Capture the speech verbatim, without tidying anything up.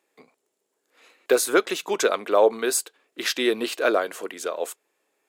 Das wirklich Gute am Glauben ist, ich stehe nicht allein vor dieser Aufgabe.